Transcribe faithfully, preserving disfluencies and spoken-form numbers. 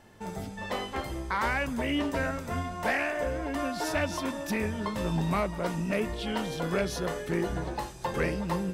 I mean the bare necessities of Mother Nature's recipe. Bring